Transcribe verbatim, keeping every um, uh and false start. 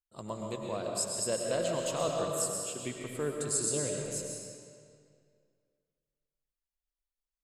among midwives is that vaginal childbirths should be preferred to cesareans.